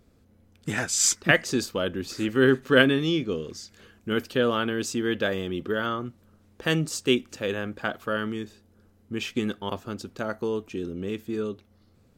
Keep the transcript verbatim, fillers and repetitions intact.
Yes. Texas wide receiver Brennan Eagles. North Carolina receiver Dyami Brown. Penn State tight end Pat Freiermuth. Michigan offensive tackle Jalen Mayfield.